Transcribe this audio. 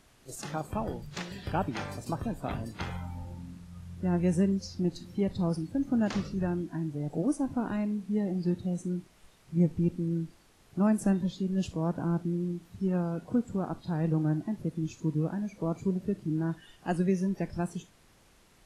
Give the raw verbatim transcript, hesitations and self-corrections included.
S K V. Gabi, was macht dein Verein? Ja, wir sind mit viertausendfünfhundert Mitgliedern ein sehr großer Verein hier in Südhessen. Wir bieten neunzehn verschiedene Sportarten, vier Kulturabteilungen, ein Fitnessstudio, eine Sportschule für Kinder. Also wir sind der klassische